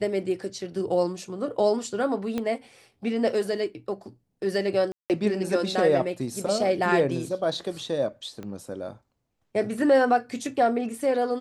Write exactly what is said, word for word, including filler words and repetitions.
demediği, kaçırdığı olmuş mudur? Olmuştur ama bu yine birine özele okul özele gönder birini Birinize bir şey göndermemek gibi yaptıysa şeyler değil. diğerinize başka bir şey yapmıştır mesela. Ya bizim eve bak küçükken bilgisayar alın